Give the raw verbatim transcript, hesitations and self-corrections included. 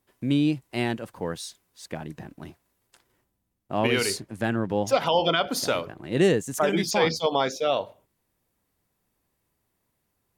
me, and, of course, Scotty Bentley. Always Beauty. venerable. It's a hell of an episode. It is. It's going to be fun. I do say so myself.